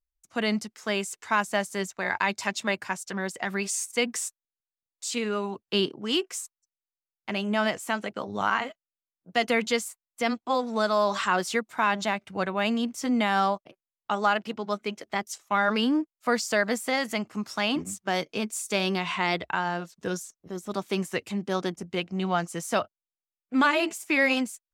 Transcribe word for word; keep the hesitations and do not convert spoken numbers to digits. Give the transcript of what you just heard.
put into place processes where I touch my customers every six to eight weeks. And I know that sounds like a lot, but they're just simple little, how's your project? What do I need to know? A lot of people will think that that's farming for services and complaints, mm-hmm. but it's staying ahead of those, those little things that can build into big nuances. So my experience